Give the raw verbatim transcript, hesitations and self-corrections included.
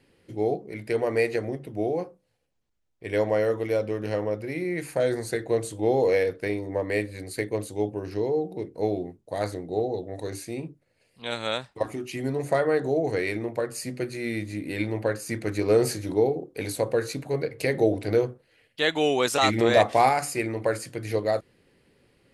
gol, ele tem uma média muito boa. Ele é o maior goleador do Real Madrid, faz não sei quantos gols, é, tem uma média de não sei quantos gols por jogo, ou quase um gol, alguma coisa assim. Aham. Só que o time não faz mais gol, velho. Ele não participa de, de- ele não participa de lance de gol, ele só participa quando é, que é gol, entendeu? Que é gol, Ele exato. não É. dá passe, ele não participa de jogada.